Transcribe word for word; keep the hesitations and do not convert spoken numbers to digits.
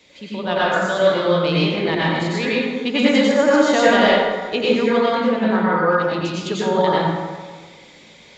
people that are still able to make it in that industry, because it just goes to show that if you're willing to put in the hard work and be teachable and